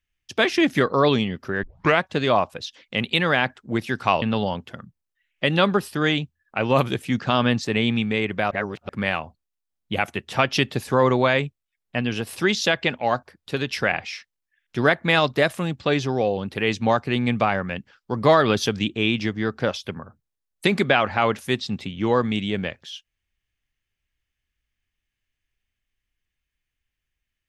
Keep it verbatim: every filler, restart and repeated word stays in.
especially if you're early in your career, back to the office and interact with your colleagues in the long term. And number three, I love the few comments that Amy made about direct mail. You have to touch it to throw it away. And there's a three-second arc to the trash. Direct mail definitely plays a role in today's marketing environment, regardless of the age of your customer. Think about how it fits into your media mix.